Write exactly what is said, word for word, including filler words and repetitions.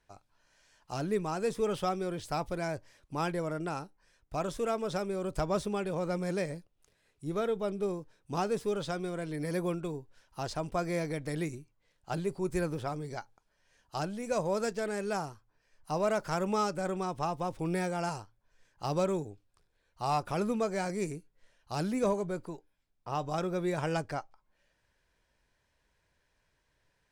ಅಲ್ಲಿ ಮಹದೇಶ್ವರ ಸ್ವಾಮಿಯವರು ಸ್ಥಾಪನೆ ಮಾಡಿ ಅವರನ್ನು ಪರಶುರಾಮ ಸ್ವಾಮಿಯವರು ತಪಸ್ಸು ಮಾಡಿ ಹೋದ ಮೇಲೆ ಇವರು ಬಂದು ಮಹದೇಶ್ವರ ಸ್ವಾಮಿಯವರಲ್ಲಿ ನೆಲೆಗೊಂಡು ಆ ಸಂಪಗೆಯ ಗಡ್ಡೆಯಲ್ಲಿ ಅಲ್ಲಿ ಕೂತಿರೋದು ಸ್ವಾಮಿಗ. ಅಲ್ಲಿಗೆ ಹೋದ ಜನ ಎಲ್ಲ ಅವರ ಕರ್ಮ ಧರ್ಮ ಪಾಪ ಪುಣ್ಯಗಳ ಅವರು ಆ ಕಳೆದು ಮಗೆಯಾಗಿ ಅಲ್ಲಿಗೆ ಹೋಗಬೇಕು, ಆ ಬಾರುಗವಿಯ ಹಳ್ಳಕ್ಕ.